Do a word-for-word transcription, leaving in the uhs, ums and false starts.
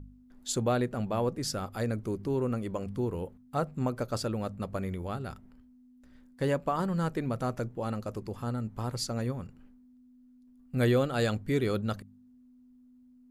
Subalit ang bawat isa ay nagtuturo ng ibang turo at magkakasalungat na paniniwala. Kaya paano natin matatagpuan ang katotohanan para sa ngayon? Ngayon ay ang period na